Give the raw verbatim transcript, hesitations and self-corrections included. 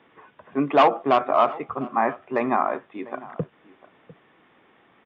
Sie sind laubblattartig und meist länger als diese.